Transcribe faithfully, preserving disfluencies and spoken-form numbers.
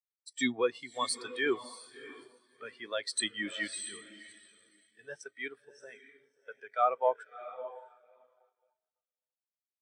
do what he wants to do, but he likes to use you to do it. And that's a beautiful thing, that the God of all